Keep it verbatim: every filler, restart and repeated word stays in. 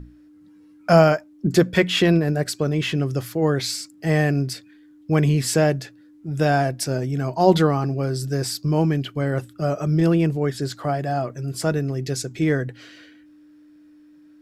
uh, depiction and explanation of the Force. And when he said that, uh, you know, Alderaan was this moment where a, a million voices cried out and suddenly disappeared,